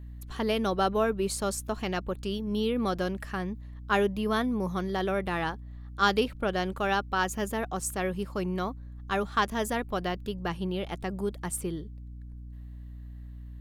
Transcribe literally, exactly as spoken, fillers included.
ফালে নৱাবৰ বিশ্বস্ত সেনাপতি মীৰ মদন খান আৰু দিৱান মোহনলালৰ দ্বাৰা আদেশ প্ৰদান কৰা পাঁচ হাজাৰ অশ্বাৰোহী সৈন্য আৰু সাত হাজাৰ পদাতিক বাহিনীৰ এটা গোট আছিল।